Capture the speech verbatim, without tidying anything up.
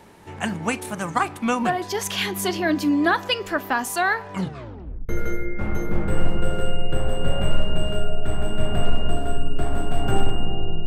and wait for the right moment. But I just can't sit here and do nothing, Professor.